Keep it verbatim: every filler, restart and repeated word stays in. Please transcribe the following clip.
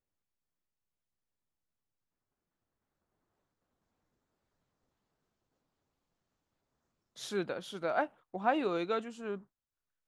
是的，是的，哎，我还有一个就是